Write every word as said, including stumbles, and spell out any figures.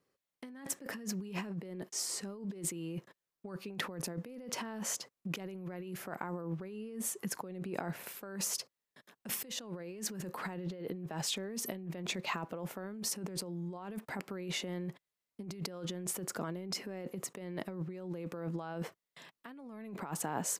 And that's because we have been so busy working towards our beta test, getting ready for our raise. It's going to be our first official raise with accredited investors and venture capital firms. So there's a lot of preparation and due diligence that's gone into it. It's been a real labor of love and a learning process.